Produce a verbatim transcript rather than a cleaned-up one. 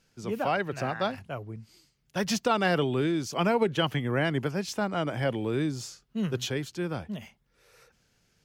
They're yeah, favourites, nah, aren't they? They'll win. They just don't know how to lose. I know we're jumping around here, but they just don't know how to lose. Mm. The Chiefs, do they? Yeah.